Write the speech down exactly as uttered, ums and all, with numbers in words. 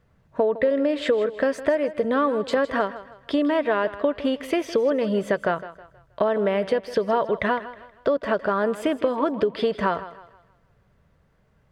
Hotel में शोर का स्तर इतना ऊंचा था कि मैं रात को ठीक से सो नहीं सका और मैं जब सुबह उठा तो थकान से बहुत दुखी था।